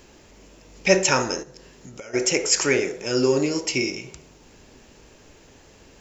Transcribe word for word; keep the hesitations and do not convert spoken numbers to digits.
Peptamen, Veritex Cream and Lonil T.